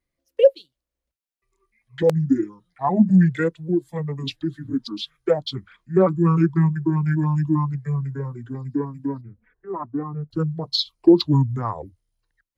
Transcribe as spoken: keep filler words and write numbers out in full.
Spiffy. Gummy bear, how do we get more fun of those Spiffy pictures? That's it. Yeah, Granny, Granny, Granny, Granny, Granny, Granny, Granny, Granny, Granny, Granny. Yeah, Granny, ten months. Go to him now.